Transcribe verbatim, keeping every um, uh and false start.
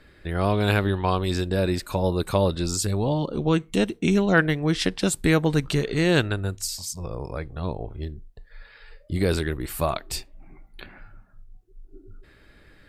You're all going to have your mommies and daddies call the colleges and say, well, we did e-learning. We should just be able to get in. And it's like, no, you, you guys are going to be fucked.